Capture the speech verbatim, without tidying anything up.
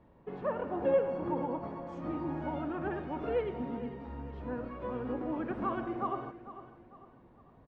Cercano